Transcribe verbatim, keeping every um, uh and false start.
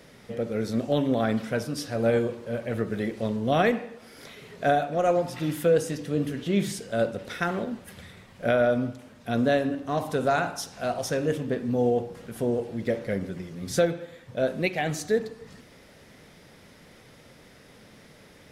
But there is an online presence. Hello, uh, everybody online. Uh, what I want to do first is to introduce uh, the panel, um, and then after that uh, I'll say a little bit more before we get going for the evening. So, uh, Nick Anstead